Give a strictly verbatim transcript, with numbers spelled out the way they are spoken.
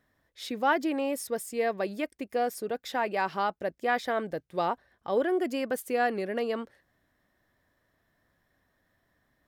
शिवाजिने स्वस्य वैयक्तिक सुरक्षायाः प्रत्याशां दत्त्वा, औरङ्गजेबस्य निर्णयं